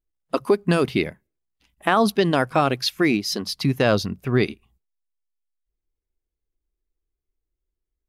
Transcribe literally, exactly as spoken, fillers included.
A quick note here. Al's been narcotics-free since two thousand three.